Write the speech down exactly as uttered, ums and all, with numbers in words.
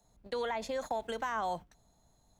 ดูรายชื่อครบหรือเปล่า